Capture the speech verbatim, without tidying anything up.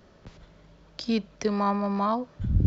kid ты мама мал